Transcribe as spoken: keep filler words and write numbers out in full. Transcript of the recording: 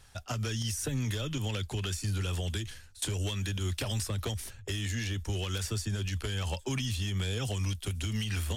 Abayi Senga devant la cour d'assises de la Vendée. Ce Rwandais de quarante-cinq ans est jugé pour l'assassinat du père Olivier Maire en août deux mille vingt.